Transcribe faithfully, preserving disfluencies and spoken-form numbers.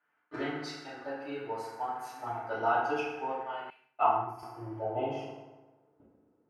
Lynch, Kentucky was once one of the largest gold mining towns in the nation.